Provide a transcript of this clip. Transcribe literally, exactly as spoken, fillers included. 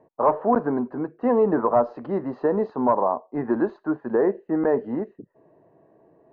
Ɣef wudem n tmetti i nebɣa seg yidisan-is merra, idles tutlayt timagit